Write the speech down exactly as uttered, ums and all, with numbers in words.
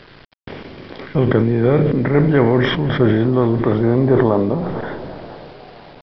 El candidat rep llavors el segell del president d'Irlanda.